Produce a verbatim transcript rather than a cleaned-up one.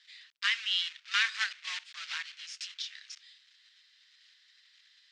I mean, my heart broke for a lot of these teachers.